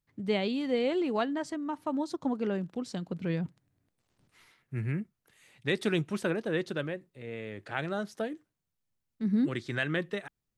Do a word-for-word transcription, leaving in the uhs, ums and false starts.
de ahí de él igual nacen más famosos, como que los impulsa, encuentro yo. Ujú. De hecho, lo impulsa Greta. De hecho, también eh, Gangnam Style, Uh-huh. originalmente